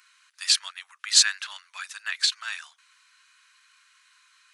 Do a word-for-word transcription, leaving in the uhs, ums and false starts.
This money would be sent on by the next mail.